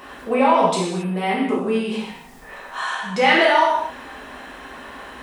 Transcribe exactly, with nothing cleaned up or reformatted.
We all do, we men, but we, damn it all,